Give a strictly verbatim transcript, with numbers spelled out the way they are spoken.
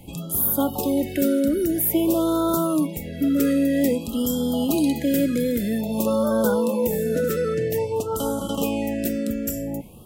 සතුටු සිනා මල් පීදෙනවා